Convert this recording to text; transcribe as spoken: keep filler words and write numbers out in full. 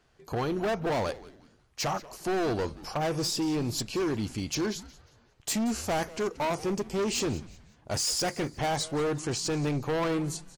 Bitcoin Web Wallet, chock full of privacy and security features. Two-factor authentication, a second password for sending coins.